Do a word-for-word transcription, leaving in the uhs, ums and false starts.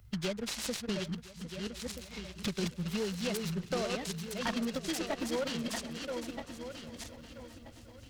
Η συγκέντρωση σε σπίτι και το Υπουργείο Υγείας της Βικτόριας αντιμετωπίζει κατηγορίες.